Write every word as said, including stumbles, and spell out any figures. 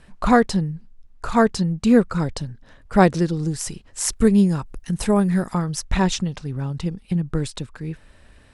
"Carton, Carton, dear Carton!" cried little Lucy, springing up and throwing her arms passionately round him in a burst of grief.